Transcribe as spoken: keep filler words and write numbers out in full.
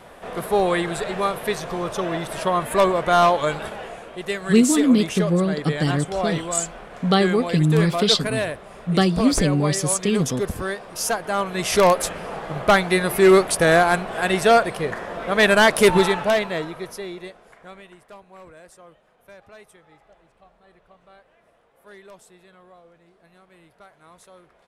Before he was, he weren't physical at all. He used to try and float about, and he didn't really. We want to make the world a better place by working more efficiently, by using more sustainable. He good for it. He sat down on his shot and banged in a few hooks there, and and he's hurt the kid. I mean, and that kid was in pain there. You could see he didn't. You know what I mean? He's done well there, so fair play to him. He's, he's made a comeback, three losses in a row, and he, and you know what I mean? He's back now, so.